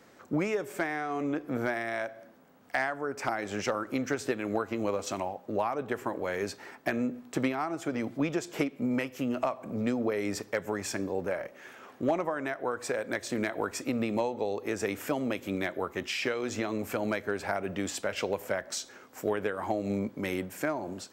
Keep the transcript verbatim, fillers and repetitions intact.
We have found that advertisers are interested in working with us in a lot of different ways, and to be honest with you, we just keep making up new ways every single day. One of our networks at Next New Networks, Indie Mogul, is a filmmaking network. It shows young filmmakers how to do special effects for their homemade films.